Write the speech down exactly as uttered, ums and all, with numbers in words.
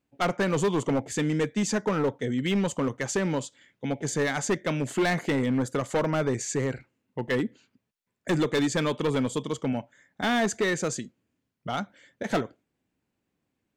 parte de nosotros, como que se mimetiza con lo que vivimos, con lo que hacemos, como que se hace camuflaje en nuestra forma de ser, ¿ok? Es lo que dicen otros de nosotros como, ah, es que es así, ¿va? Déjalo.